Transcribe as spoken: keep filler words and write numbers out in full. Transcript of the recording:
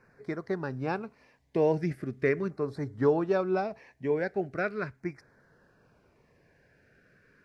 Quiero que mañana todos disfrutemos, entonces yo voy a hablar, yo voy a comprar las pizzas